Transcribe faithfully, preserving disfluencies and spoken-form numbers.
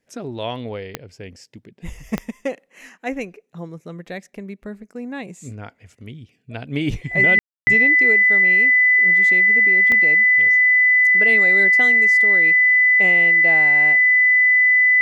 It's a long way of saying stupid. I think homeless lumberjacks can be perfectly nice. Not if me. Not me. I, Not you didn't do it for me. When you shaved the beard, you did. Yes. But anyway, we were telling this story, and uh,